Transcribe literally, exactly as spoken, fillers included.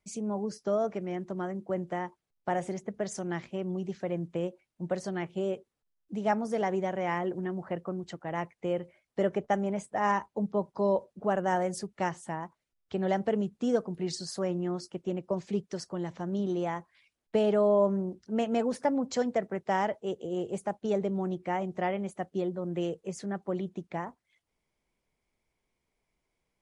muchísimo gusto que me hayan tomado en cuenta para hacer este personaje muy diferente, un personaje, digamos, de la vida real, una mujer con mucho carácter, pero que también está un poco guardada en su casa, que no le han permitido cumplir sus sueños, que tiene conflictos con la familia, pero me, me gusta mucho interpretar eh, eh, esta piel de Mónica, entrar en esta piel donde es una política